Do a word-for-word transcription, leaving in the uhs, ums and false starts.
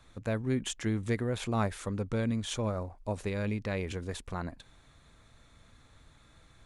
but their roots drew vigorous life from the burning soil of the early days of this planet.